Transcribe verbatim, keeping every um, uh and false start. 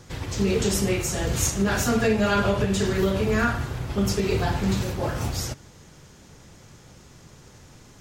To me, it just made sense. And that's something that I'm open to relooking at once we get back into the courthouse.